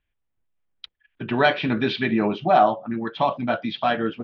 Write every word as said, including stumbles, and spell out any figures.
the direction of this video as well. I mean, we're talking about these fighters